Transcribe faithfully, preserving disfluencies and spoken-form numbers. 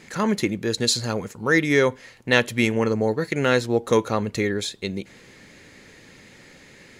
commentating business and how it went from radio now to being one of the more recognizable co-commentators in the